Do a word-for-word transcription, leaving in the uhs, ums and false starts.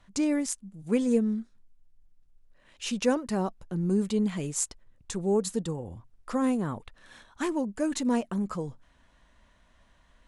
Dearest William. She jumped up and moved in haste towards the door, crying out, I will go to my uncle.